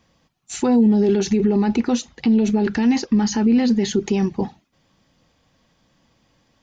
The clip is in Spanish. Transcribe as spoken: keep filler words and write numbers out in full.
Fue uno de los diplomáticos en los Balcanes más hábiles de su tiempo.